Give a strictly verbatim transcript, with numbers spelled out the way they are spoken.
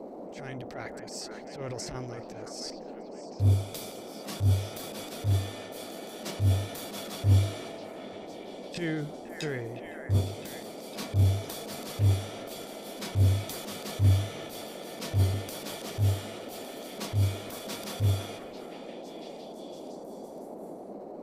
trying to practice. So it'll sound like this. Two, three.